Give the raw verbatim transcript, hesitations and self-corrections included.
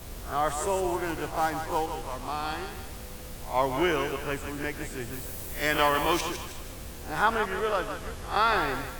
Our soul, we're going to define soul as our mind, our will, the place where we make decisions, and our emotions. Now, how many of you realize that your mind